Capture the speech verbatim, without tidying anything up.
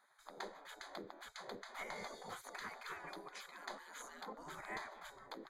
Пускай колючка на заборе.